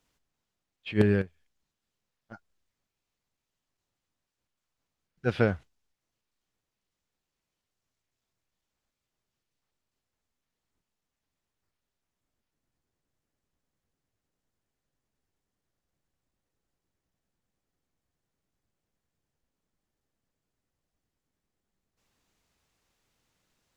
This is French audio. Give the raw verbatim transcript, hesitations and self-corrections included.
Tu es... Ah, tout à fait.